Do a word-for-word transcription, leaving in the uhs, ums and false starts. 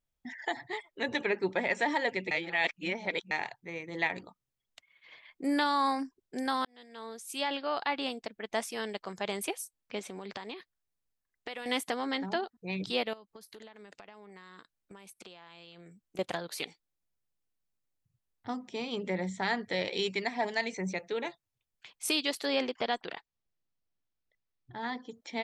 No te preocupes, eso es a lo que te ayudará aquí desde América de, de largo. No, no, no, no. Sí algo haría interpretación de conferencias, que es simultánea, pero en este ¿No? momento Eh, quiero postularme para una maestría em, de traducción. ok, interesante. ¿Y tienes alguna licenciatura? Sí, yo estudié literatura. Ah, qué chévere.